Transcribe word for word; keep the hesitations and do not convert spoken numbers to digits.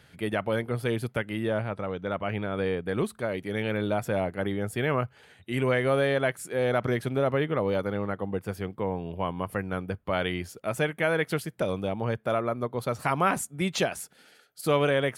que ya pueden conseguir sus taquillas a través de la página de, de Luzca y tienen el enlace a Caribbean Cinema. Y luego de la, eh, la proyección de la película voy a tener una conversación con Juanma Fernández París acerca del Exorcista, donde vamos a estar hablando cosas jamás dichas sobre el,